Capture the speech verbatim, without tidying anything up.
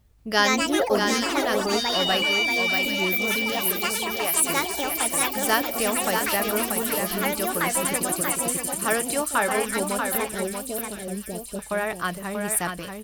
গান্ধীৰ অহিংস নাগৰিক অবাধ্য দীৰ্ঘদিনীয়া প্ৰতিশ্ৰুতি আছিল, যাক তেওঁ সত্যাগ্ৰহ অভিহিত কৰিছিল। ভাৰতীয় সাৰ্বভৌমত্বৰ কৰাৰ আধাৰ হিচাপে